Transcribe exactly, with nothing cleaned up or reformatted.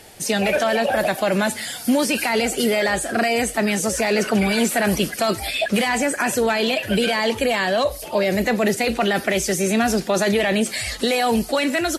de todas las plataformas musicales y de las redes también sociales como Instagram, TikTok, gracias a su baile viral creado, obviamente por usted y por la preciosísima su esposa Yuranis León. Cuéntenos